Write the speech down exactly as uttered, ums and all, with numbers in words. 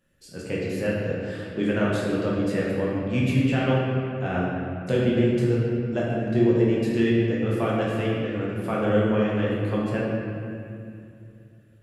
As Katie said, that we've announced for the W T F one YouTube channel. Um, don't be mean to them. Let them do what they need to do. They're going to find their feet. They're going to find their own way of making content.